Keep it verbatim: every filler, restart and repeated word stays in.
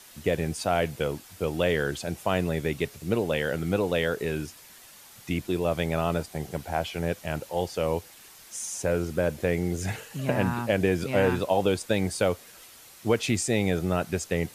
get inside the, the layers. And finally, they get to the middle layer. And the middle layer is deeply loving and honest and compassionate, and also says bad things yeah. and, and is, yeah. is all those things. So what she's seeing is not disdain